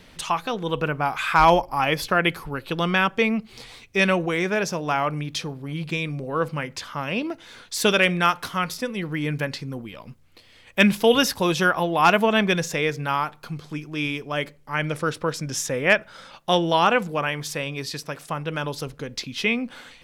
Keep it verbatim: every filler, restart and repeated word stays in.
talk a little bit about how I've started curriculum mapping in a way that has allowed me to regain more of my time so that I'm not constantly reinventing the wheel. And full disclosure, a lot of what I'm going to say is not completely like I'm the first person to say it. A lot of what I'm saying is just like fundamentals of good teaching.